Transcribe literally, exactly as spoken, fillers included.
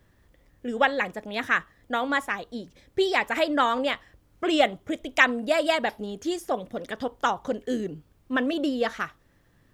หรือวันหลังจากนี้ค่ะน้องมาสายอีกพี่อยากจะให้น้องเนี่ยเปลี่ยนพฤติกรรมแย่ๆแบบนี้ที่ส่งผลกระทบต่อคนอื่นมันไม่ดีอะค่ะ